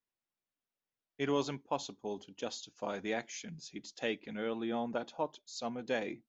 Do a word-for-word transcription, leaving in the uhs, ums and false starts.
It was impossible to justify the actions he'd taken early on that hot summer day.